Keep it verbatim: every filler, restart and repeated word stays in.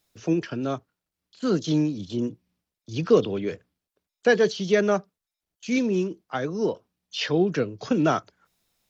封城呢，至今已经一个多月。在这期间呢，居民挨饿、求诊困难，